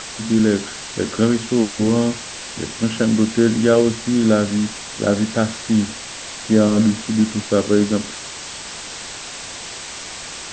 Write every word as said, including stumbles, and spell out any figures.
puis les, les grands restaurants, les grandes chaînes d'hôtels. Il y a aussi la vie, la vie passive qui est en dessous de tout ça. Par exemple,